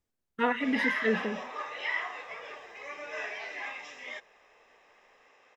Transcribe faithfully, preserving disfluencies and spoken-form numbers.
ما بحبش الفلفل.